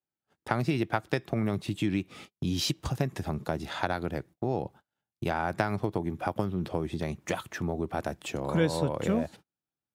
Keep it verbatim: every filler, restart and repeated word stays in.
당시 이제 박 대통령 지지율이 이십 퍼센트 선까지 하락을 했고 야당 소속인 박원순 서울시장이 쫙 주목을 받았죠. 그랬었죠. 예.